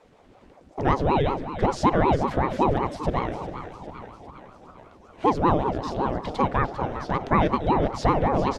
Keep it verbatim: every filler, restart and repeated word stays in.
As we considered for a few minutes today, his moving was slower to take our clothes than probably you would say at least